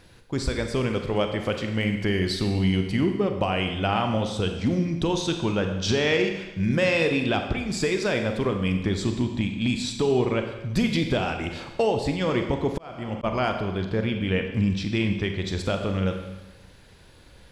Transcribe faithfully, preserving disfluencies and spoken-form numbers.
Questa canzone la trovate facilmente su YouTube, Bailamos Juntos con la J, Mary la Princesa e naturalmente su tutti gli store digitali. Oh signori, poco fa abbiamo parlato del terribile incidente che c'è stato nella